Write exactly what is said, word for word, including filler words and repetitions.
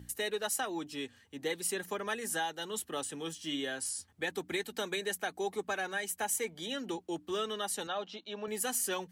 Ministério da Saúde e deve ser formalizada nos próximos dias. Beto Preto também destacou que o Paraná está seguindo o Plano Nacional de Imunização